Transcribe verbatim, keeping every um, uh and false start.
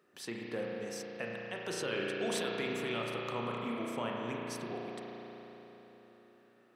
so you don't miss an episode. Also at being freelance dot com you will find links to what we do.